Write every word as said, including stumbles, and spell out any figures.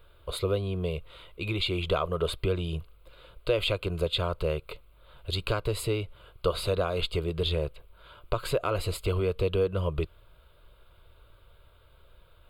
Oslovení mi, i když je již dávno dospělý. To je však jen začátek. Říkáte si, to se dá ještě vydržet. Pak se ale sestěhujete do jednoho bytu.